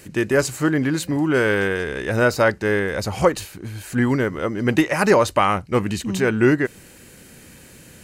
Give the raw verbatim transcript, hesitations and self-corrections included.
Det, det er selvfølgelig en lille smule, jeg havde sagt, altså højt flyvende, men det er det også bare, når vi diskuterer mm. lykke.